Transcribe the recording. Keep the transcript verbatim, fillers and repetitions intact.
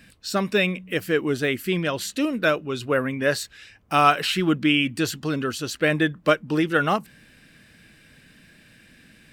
something, if it was a female student that was wearing this, uh, she would be disciplined or suspended. But believe it or not,